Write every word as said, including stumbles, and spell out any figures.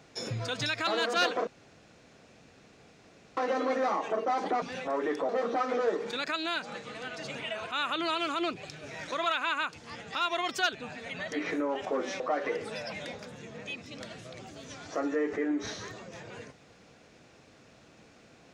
चल चिला खालना चल चिला खालना हा हलून हलून हलून बरोबर हा हा हा बरोबर चल विष्णू कोलकाटे संजय फिल्म्स